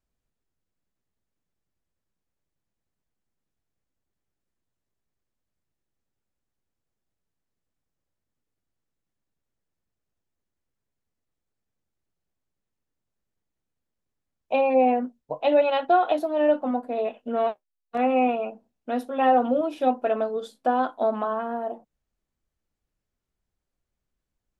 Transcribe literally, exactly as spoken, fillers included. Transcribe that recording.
Eh, el vallenato es un género como que no he, no he explorado mucho, pero me gusta Omar.